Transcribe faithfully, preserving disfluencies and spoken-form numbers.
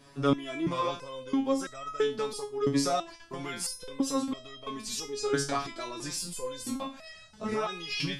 ადამიანი მაღალთანამდებობაზე გარდა იმ დამსახურებისა, რომელიც თელმა საზოგადოებამ იცის, რომ ის არის კახი კალაძის ცოლის ძმა. რა ნიშნით